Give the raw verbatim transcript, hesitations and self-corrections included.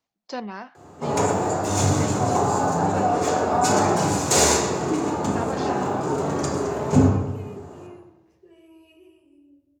Dyna